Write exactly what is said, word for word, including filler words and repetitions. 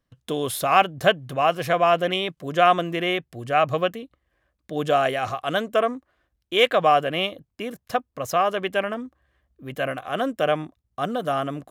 तु सार्धद्वादशवादने पूजामन्दिरे पूजा भवति। पूजायाः अनन्तरम् एकवादने तीर्थप्रसादवितरणं, वितरण अनन्तरम् अन्नदानं